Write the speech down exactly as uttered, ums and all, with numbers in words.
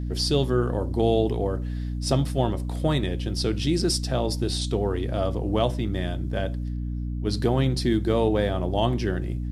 of silver or gold or some form of coinage. And so Jesus tells this story of a wealthy man that was going to go away on a long journey,